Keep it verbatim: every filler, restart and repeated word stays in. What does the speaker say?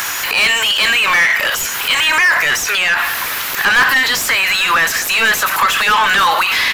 in the in the Americas. In the Americas. Yeah. I'm not going to just say the U S, because the U S, of course, we all know, we